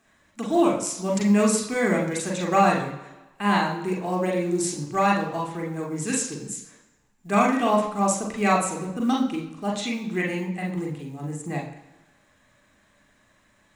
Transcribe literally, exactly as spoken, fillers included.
The horse, wanting no spur under such a rider, and the already loosened bridle offering no resistance, darted off across the piazza with the monkey clutching, grinning, and blinking on his neck.